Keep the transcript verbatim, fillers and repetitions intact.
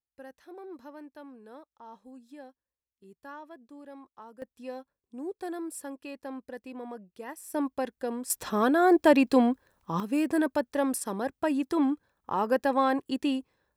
प्रथमं भवन्तं न आहूय एतावत् दूरम् आगत्य नूतनं सङ्केतं प्रति मम ग्यास्-सम्पर्कं स्थानान्तरितुम् आवेदनपत्रं समर्पयितुम् आगतवान् इति